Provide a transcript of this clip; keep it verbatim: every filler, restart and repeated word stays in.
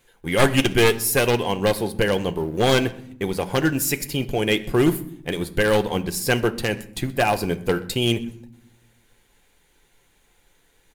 We argued a bit, settled on Russell's barrel number one. It was one hundred sixteen point eight proof, and it was barreled on December tenth, two thousand thirteen.